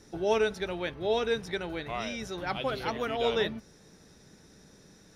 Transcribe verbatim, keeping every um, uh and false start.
Warden's gonna win. Warden's gonna win right. easily. I'm putting. I'm going all in.